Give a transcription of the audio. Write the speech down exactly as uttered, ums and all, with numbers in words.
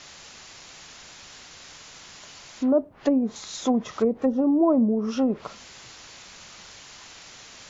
Ну ты, сучка, это же мой мужик.